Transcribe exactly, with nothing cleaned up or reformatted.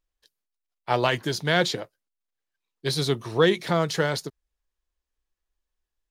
I like this matchup. This is a great contrast